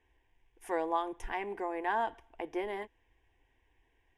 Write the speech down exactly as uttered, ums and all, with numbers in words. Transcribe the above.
For a long time growing up, I didn't.